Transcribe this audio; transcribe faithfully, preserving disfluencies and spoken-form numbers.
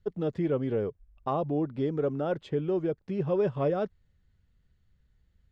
નથી રમી રહ્યો. આ બોર્ડ ગેમ રમનાર છેલ્લો વ્યક્તિ હવે હયાત